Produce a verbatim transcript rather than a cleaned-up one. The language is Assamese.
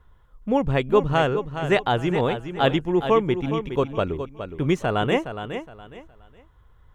মোৰ ভাগ্য ভাল যে আজি মই আদিপুৰুষৰ মেটিনী টিকট পালো। তুমি চালানে?